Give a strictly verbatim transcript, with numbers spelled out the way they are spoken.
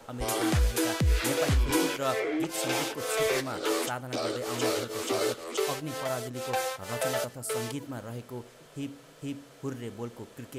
अमेरिकामा रहेका नेपाली खेलकुद र गीत सङ्गीतको क्षेत्रमा साधना गर्दै आउनु भएको शब्द अग्नि पराजुलीको रचना तथा सङ्गीतमा रहेको हिप हिप हुर्रे बोलको क्रिकेट